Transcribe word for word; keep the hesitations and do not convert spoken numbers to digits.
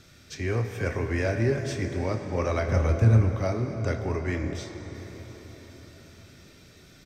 Estació ferroviària situat vora la carretera local de Corbins.